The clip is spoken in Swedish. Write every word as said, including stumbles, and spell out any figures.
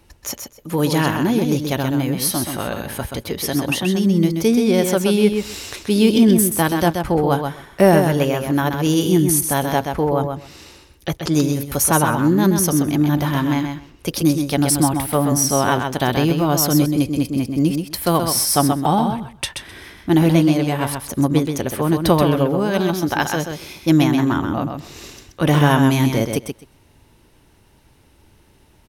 Vår hjärna är ju likadan nu som för fyrtio tusen år sedan inuti. Så vi är ju, vi är ju inställda på överlevnad. Vi är inställda på ett liv på savannen. Som, jag menar, det här med tekniken och smartphones och allt det där. Det är ju bara så nytt, nytt, nytt, nytt, nytt för oss som art. Men hur länge har vi haft mobiltelefoner? tolv år eller något sånt där. Alltså, gemene man. Och, och det här med det,